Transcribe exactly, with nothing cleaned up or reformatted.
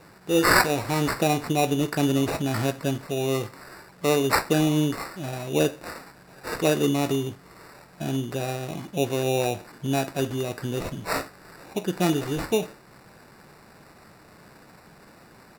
This uh, hands-down from all the new combination I have been for early springs, uh, width, slightly muddy, and uh, overall not ideal conditions. Hope you found it useful.